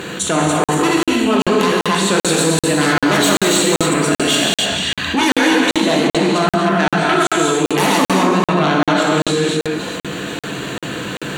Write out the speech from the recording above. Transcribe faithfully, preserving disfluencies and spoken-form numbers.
Starts for fifteen months old services in our legislative organization. We are here today to learn about our story as a woman of our legislative